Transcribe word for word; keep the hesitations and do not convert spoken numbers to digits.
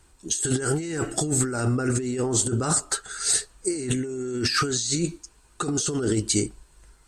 Ce dernier approuve la malveillance de Bart et le choisit comme son héritier.